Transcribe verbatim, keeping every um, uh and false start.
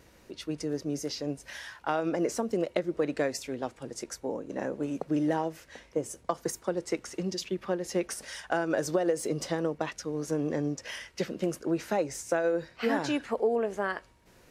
which we do as musicians, um, and it's something that everybody goes through love politics for. You know, we, we love, there's office politics, industry politics, um, as well as internal battles and, and different things that we face. So, yeah. How do you put all of that